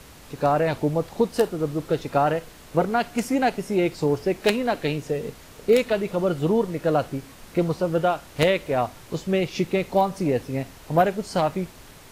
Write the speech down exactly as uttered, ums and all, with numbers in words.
शिकार है, हुकूमत खुद से तजब्जुब का शिकार है, वरना किसी ना किसी एक सोर्स से कहीं ना कहीं से एक आधी खबर ज़रूर निकल आती कि मुसव्वदा है क्या, उसमें शिकें कौन सी ऐसी हैं। हमारे कुछ सहाफ़ी